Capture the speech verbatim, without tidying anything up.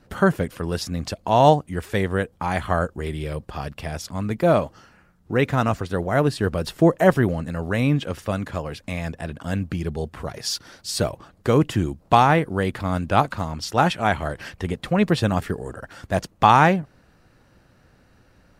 perfect for listening to all your favorite iHeartRadio podcasts on the go. Raycon offers their wireless earbuds for everyone in a range of fun colors and at an unbeatable price. So go to buyraycon.com slash iHeart to get twenty percent off your order. That's buy